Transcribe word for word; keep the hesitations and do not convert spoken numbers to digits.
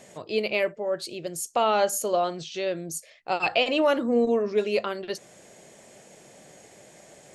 in airports, even spas, salons, gyms, uh, anyone who really understands